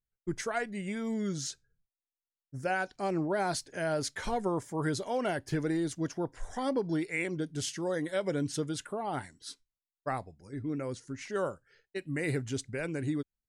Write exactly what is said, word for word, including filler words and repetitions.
who tried to use that unrest as cover for his own activities, which were probably aimed at destroying evidence of his crimes. Probably. Who knows for sure? It may have just been that he was